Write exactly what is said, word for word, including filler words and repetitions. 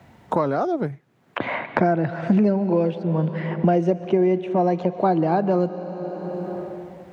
Coalhada, velho? Cara, não gosto, mano. Mas é porque eu ia te falar que a coalhada, ela